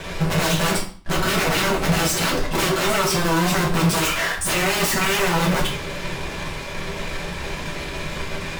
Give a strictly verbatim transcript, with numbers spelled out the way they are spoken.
Стараюсь